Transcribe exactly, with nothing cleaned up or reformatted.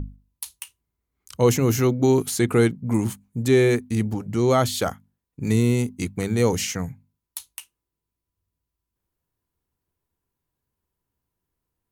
Ọ̀ṣun Òṣogbo Sacred Grove jẹ́ ibùdó àṣà ní ìpínlẹ̀ Ọ̀ṣun.